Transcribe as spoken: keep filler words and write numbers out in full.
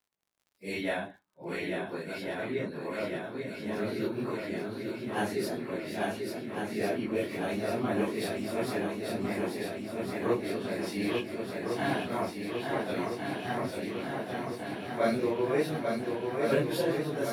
Ella o ella puede estar viendo, ella es lo único que hace esa cosa, hace esa cosa, y ver que hay esa mano que se hizo, esa mano que se hizo, esa hizo, propios, decir, ah, no, sí, cuando eso, cuando eso,